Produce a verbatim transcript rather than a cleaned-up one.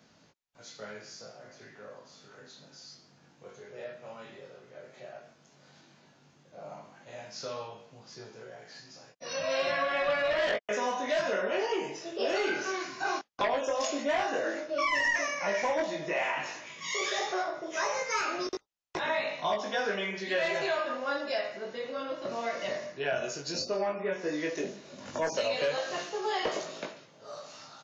I surprised uh, our three girls for Christmas with her. They have no idea that we got a cat. Um, and so we'll see what their reaction's like. It's all together. Wait, wait. Oh, it's all together. I told you that. What does that mean? All right. All together means you, you get. You guys can open one gift, the big one with the bow right there. Yeah, this is just the one gift that you get to open. So you okay? Let's touch the lid.